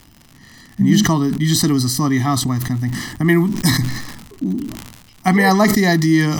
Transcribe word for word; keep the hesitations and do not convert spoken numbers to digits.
And you just called it, you just said it was a slutty housewife kind of thing. I mean, I mean, I like the idea